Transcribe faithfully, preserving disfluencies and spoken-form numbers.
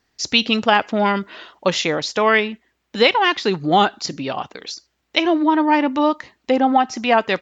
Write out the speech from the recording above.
speaking platform or share a story, but they don't actually want to be authors. They don't want to write a book. They don't want to be out there